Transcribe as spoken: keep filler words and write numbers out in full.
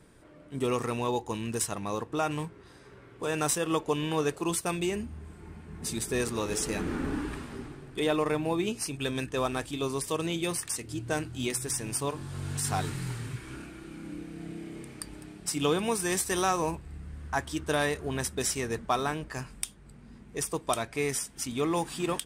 Yo los remuevo con un desarmador plano. Pueden hacerlo con uno de cruz también, si ustedes lo desean. Yo ya lo removí, simplemente van aquí los dos tornillos, se quitan y este sensor sale. Si lo vemos de este lado, aquí trae una especie de palanca. ¿Esto para qué es? Si yo lo giro,